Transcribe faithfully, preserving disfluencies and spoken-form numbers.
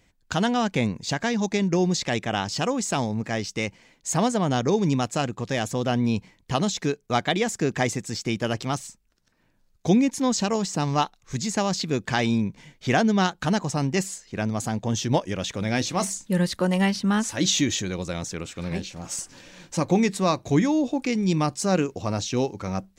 神奈川県社会保険労務士会から社労士さんをお迎えして、さまざまな労務にまつわることや相談に楽しく分かりやすく解説していただきます。今月の社労士さんは藤沢支部会員平沼かな子さんです。平沼さん、今週もよろしくお願いします。よろしくお願いします。最終週でございます。よろしくお願いします、はい、さあ今月は雇用保険にまつわるお話を伺って